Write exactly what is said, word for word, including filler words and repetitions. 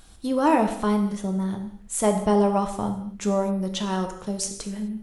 "You are a fine little man," said Bellerophon, drawing the child closer to him.